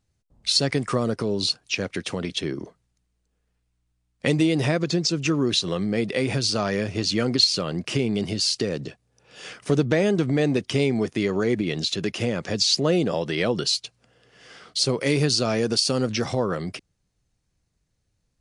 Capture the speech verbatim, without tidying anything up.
Second Chronicles chapter twenty-two. And the inhabitants of Jerusalem made Ahaziah his youngest son king in his stead. For the band of men that came with the Arabians to the camp had slain all the eldest. So Ahaziah the son of Jehoram